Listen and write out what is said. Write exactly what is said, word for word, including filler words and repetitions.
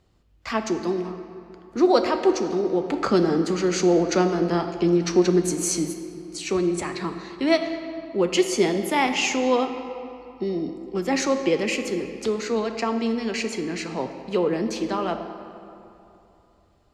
他主动了。如果他不主动，我不可能就是说我专门的给你出这么几期说你假唱，因为我之前在说嗯我在说别的事情，就是说张斌那个事情的时候，有人提到了